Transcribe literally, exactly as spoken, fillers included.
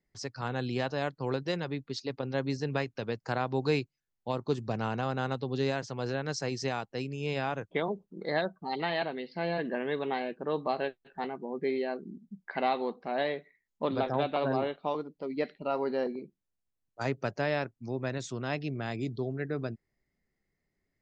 से खाना लिया था यार थोड़े दिन, अभी पिछले पंद्रह बीस दिन भाई तबीयत खराब हो गई। और कुछ बनाना बनाना तो मुझे यार समझ रहा है ना सही से आता ही नहीं है यार। क्यों? यार खाना यार हमेशा यार घर में बनाया करो, बाहर का खाना बहुत ही यार खराब होता है। और बताऊं लगातार कल, बाहर का खाओगे तो तबीयत खराब हो जाएगी। भाई पता है यार वो मैंने सुना है कि मैगी दो मिनट में बन